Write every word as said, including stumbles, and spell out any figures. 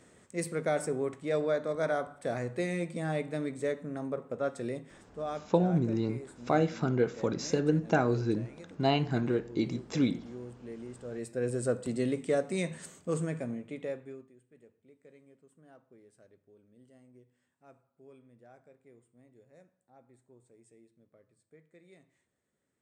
इस प्रकार से वोट किया हुआ है। तो अगर आप चाहते हैं कि हाँ एकदम एग्जैक्ट नंबर पता चले तो आप four million five hundred forty-seven thousand nine hundred eighty-three playlist और इस तरह से सब चीज़ें लिख के आती हैं। तो उसमें कम्युनिटी टैब भी होती है, उस पर जब क्लिक करेंगे तो उसमें आपको ये सारे पोल मिल जाएंगे। आप पोल में जा करके उसमें जो है आप इसको सही सही इसमें पार्टिसिपेट करिए।